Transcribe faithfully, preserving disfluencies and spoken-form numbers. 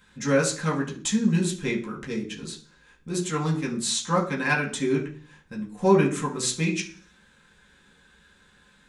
dress covered two newspaper pages. Mister Lincoln struck an attitude and quoted from a speech,